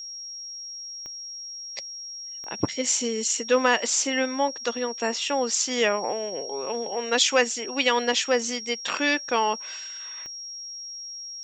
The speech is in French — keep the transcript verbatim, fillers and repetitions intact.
Après, c'est c'est dommage, c'est le manque d'orientation aussi. euh, On, on- on a choisi, oui, on a choisi des trucs.